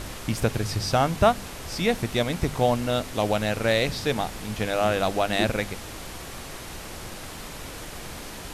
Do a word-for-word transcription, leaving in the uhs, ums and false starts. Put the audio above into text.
pista trecentosessanta, sia effettivamente con la One R S, ma in generale la One R che